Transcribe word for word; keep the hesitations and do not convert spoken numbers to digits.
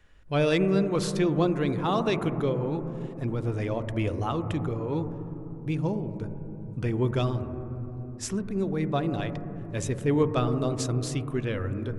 While England was still wondering how they could go, and whether they ought to be allowed to go, behold, they were gone, slipping away by night as if they were bound on some secret errand.